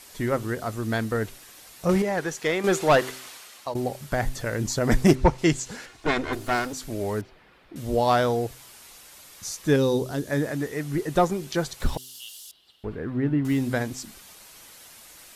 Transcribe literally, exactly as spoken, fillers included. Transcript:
too. I've, re I've remembered, oh yeah, this game is like a lot better in so many ways than Advance Wars, while still, and, and, and it, it doesn't just, it really reinvents